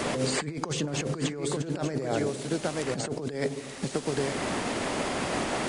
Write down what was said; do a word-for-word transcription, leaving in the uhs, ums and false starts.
杉越の食事をするためである。そこで、そこで